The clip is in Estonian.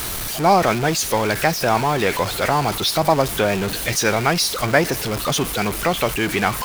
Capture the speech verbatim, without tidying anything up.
Laar on naispoole Käthe Amalie kohta raamatus tabavalt öelnud, et seda naist on väidetavalt kasutanud prototüübina